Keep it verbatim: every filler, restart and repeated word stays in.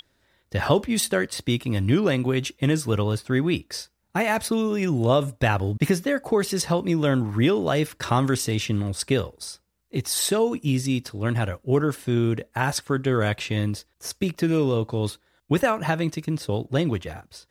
to help you start speaking a new language in as little as three weeks. I absolutely love Babbel because their courses help me learn real-life conversational skills. It's so easy to learn how to order food, ask for directions, speak to the locals without having to consult language apps.